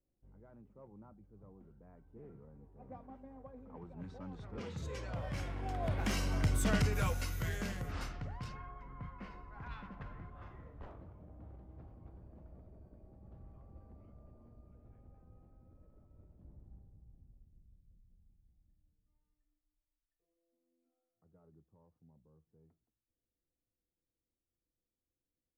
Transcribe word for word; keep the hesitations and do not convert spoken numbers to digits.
I got in trouble not because I was a bad kid or anything. I got my man right here. I was misunderstood. Turn it up, man. I got a guitar for my birthday.